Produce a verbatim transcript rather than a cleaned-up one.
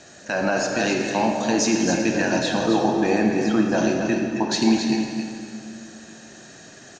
Thanas Périfan préside la Fédération européenne des solidarités de proximité.